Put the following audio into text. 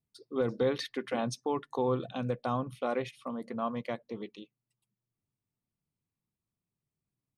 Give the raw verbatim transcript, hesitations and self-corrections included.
were built to transport coal and the town flourished from economic activity.